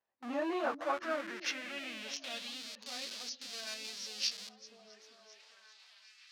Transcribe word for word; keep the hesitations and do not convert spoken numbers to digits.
Nearly a quarter of the children in the study required hospitalization.